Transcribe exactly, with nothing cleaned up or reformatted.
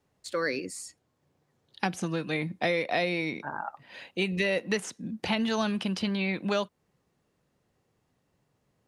stories. Absolutely. I, I wow. it, the, this pendulum continue will